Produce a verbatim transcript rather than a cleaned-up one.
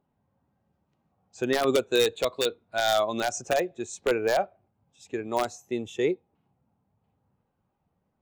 So now we've got the chocolate uh, on the acetate, just spread it out. Just get a nice thin sheet.